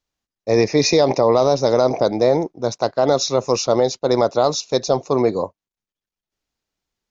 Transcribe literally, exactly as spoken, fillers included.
Edifici amb teulades de gran pendent, destacant els reforçaments perimetrals fets amb formigó.